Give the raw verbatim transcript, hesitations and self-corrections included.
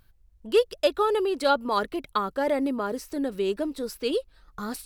Gig economy job market ఆకారాన్ని మారుస్తున్న వేగం చూస్తే ఆశ్చర్యపోతున్నాను.